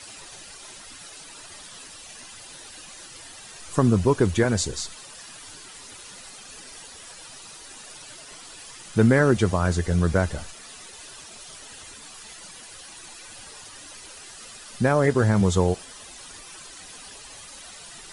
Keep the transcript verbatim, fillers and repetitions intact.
From the Book of Genesis. The marriage of Isaac and Rebekah. Now Abraham was old.